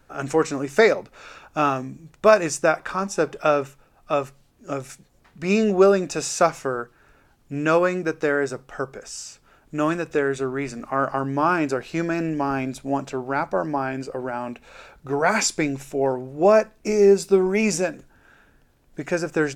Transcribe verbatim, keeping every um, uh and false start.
unfortunately failed. Um, but it's that concept of of of being willing to suffer, knowing that there is a purpose, knowing that there is a reason. Our our minds, our human minds, want to wrap our minds around grasping for what is the reason. Because if there's